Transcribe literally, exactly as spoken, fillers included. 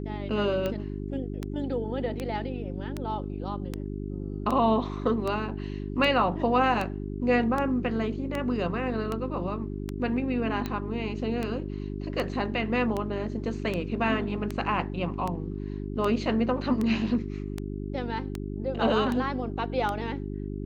ใช่เออฉันเพิ่งเพิ่งดูเมื่อเดือนที่แล้วนี่เองมั้งรอบอีกรอบหนึ่งอ่ะอืมอ๋อว่าไม่หรอกเพราะว่างานบ้านมันเป็นอะไรที่น่าเบื่อมากเลยแล้วก็แบบว่ามันไม่มีเวลาทำไงฉันก็เลยเอ้ยถ้าเกิดฉันเป็นแม่มดนะฉันจะเสกให้บ้านนี้มันสะอาดเอี่ยมอ่องโดยที่ฉันไม่ต้องทำงานใช่ไหมด้วยแบบว่าไล่เออมนต์แป๊บเดียวนะ